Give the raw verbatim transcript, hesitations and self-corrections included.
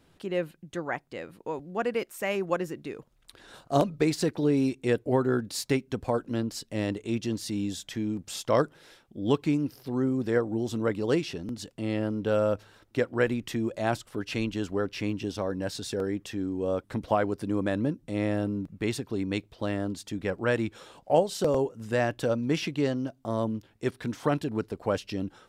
executive directive? What did it say? What does it do? Um, basically, it ordered state departments and agencies to start looking through their rules and regulations and uh, get ready to ask for changes where changes are necessary to uh, comply with the new amendment and basically make plans to get ready. Also, that uh, Michigan, um, if confronted with the question,